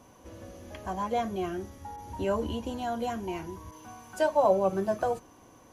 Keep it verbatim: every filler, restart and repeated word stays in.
把它晾凉，油一定要晾凉。这会儿我们的豆腐